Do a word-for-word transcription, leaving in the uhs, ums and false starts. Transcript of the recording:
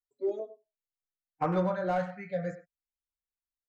तो हम लोगों ने लास्ट वीक एमएससी